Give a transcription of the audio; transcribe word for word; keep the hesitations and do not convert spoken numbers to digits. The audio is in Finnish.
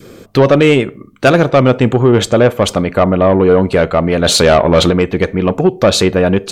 Tuota niin, tällä kertaa me puhui yhdestä leffasta, mikä on meillä ollut jo jonkin aikaa mielessä, ja ollaan sille miettinyt, että milloin puhuttaisiin siitä, ja nyt